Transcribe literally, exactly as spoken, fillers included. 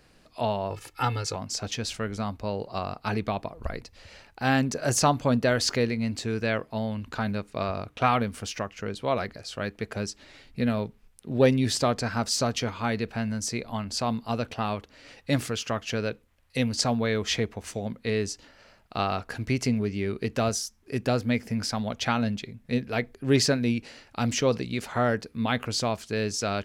of Amazon, such as, for example, uh, Alibaba, right? And at some point, they're scaling into their own kind of uh, cloud infrastructure as well, I guess, right? Because, you know, when you start to have such a high dependency on some other cloud infrastructure that in some way or shape or form is uh, competing with you, it does it does make things somewhat challenging. It, like recently, I'm sure that you've heard Microsoft is uh,